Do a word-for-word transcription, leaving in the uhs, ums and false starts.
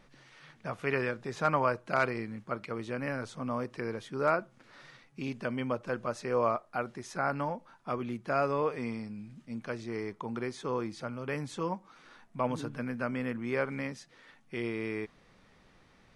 La Feria de Artesanos va a estar en el Parque Avellaneda, en la zona oeste de la ciudad, y también va a estar el paseo artesano habilitado en, en calle Congreso y San Lorenzo. Vamos mm. a tener también el viernes... Eh,